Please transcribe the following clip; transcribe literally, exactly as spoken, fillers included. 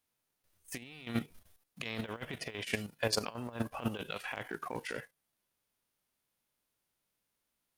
Thiem gained a reputation as an online pundit of hacker culture.